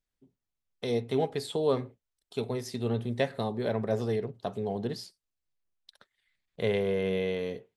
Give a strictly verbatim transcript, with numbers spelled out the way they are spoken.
É, tem uma pessoa que eu conheci durante o intercâmbio, era um brasileiro, estava em Londres. É,